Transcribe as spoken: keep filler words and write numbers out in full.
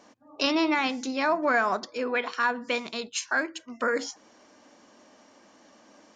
In an ideal world, it would have been a chart burster.